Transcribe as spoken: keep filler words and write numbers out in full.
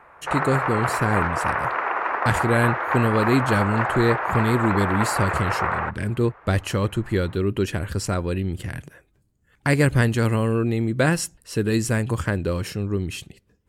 که گاهی به اون سر می‌زدن. اخیراً خانواده جوان توی خونه روبرویی ساکن شده بودند و بچه‌ها تو پیاده رو دوچرخه سواری می‌کردند. اگر پنجره‌ها رو نمی‌بست، صدای زنگ و خنده‌هاشون رو می‌شنید.